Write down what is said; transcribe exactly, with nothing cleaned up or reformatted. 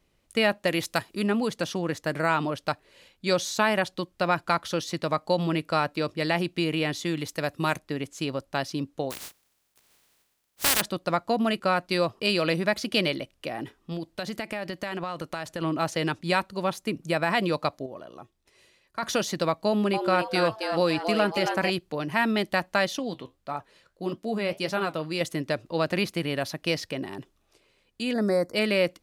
teatterista ynnä muista suurista draamoista, jos sairastuttava, kaksoissitova kommunikaatio ja lähipiiriään syyllistävät marttyyrit siivottaisiin pois. Sairastuttava kommunikaatio ei ole hyväksi kenellekään, mutta sitä käytetään valtataistelun aseena jatkuvasti ja vähän joka puolella. Kaksoissitova kommunikaatio voi tilanteesta riippuen hämmentää tai suututtaa, kun puheet ja sanaton viestintä ovat ristiriidassa keskenään. Ilmeet, eleet